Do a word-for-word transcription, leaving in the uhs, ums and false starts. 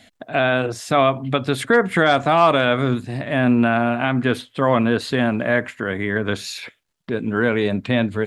Uh, so, but the scripture I thought of, and uh, I'm just throwing this in extra here, this didn't really intend for